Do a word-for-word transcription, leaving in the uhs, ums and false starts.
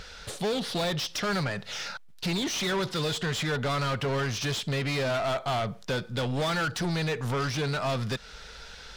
full-fledged tournament. Can you share with the listeners here at Gone Outdoors just maybe a, a, a, the, the one or two minute version of the